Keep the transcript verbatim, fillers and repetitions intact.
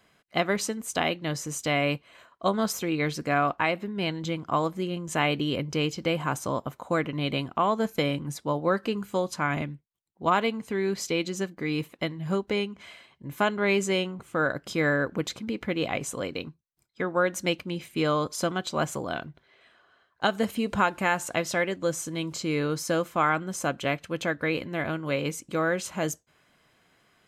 Ever since diagnosis day, almost three years ago, I have been managing all of the anxiety and day-to-day hustle of coordinating all the things while working full-time, wadding through stages of grief, and hoping and fundraising for a cure, which can be pretty isolating. Your words make me feel so much less alone. Of the few podcasts I've started listening to so far on the subject, which are great in their own ways, yours has